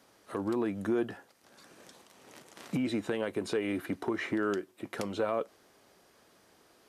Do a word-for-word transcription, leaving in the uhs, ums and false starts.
a really good, easy thing I can say. If you push here, it, it comes out.